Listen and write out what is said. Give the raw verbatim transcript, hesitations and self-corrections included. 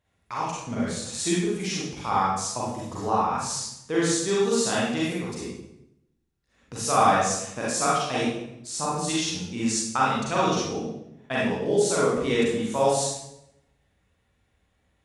outermost superficial parts of the glass, there is still the same difficulty. Besides that such a supposition is unintelligible and will also appear to be false